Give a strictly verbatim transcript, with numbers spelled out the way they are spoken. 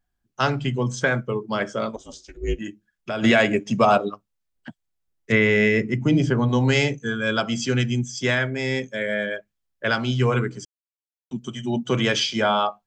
Anche i call center ormai saranno sostituiti dall'A I che ti parla. E, e quindi secondo me eh, la visione d'insieme è, è la migliore perché se tutto di tutto riesci a